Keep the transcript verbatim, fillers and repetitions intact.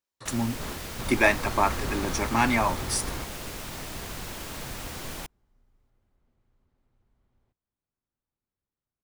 Dortmund diventa parte della Germania Ovest.